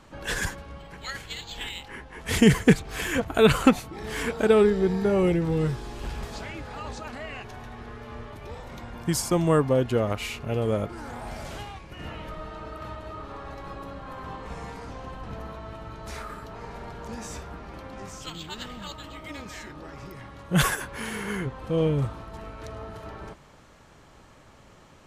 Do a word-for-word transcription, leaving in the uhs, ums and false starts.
Where is he? I don't. I don't even know anymore. Safe house ahead. He's somewhere by Josh. I know that. This is Josh, how the hell did you get in there? Right here. Oh.